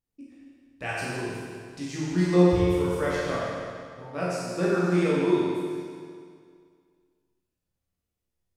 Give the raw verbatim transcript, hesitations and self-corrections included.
That's a move. Did you relocate for a fresh start? Well, that's literally a move.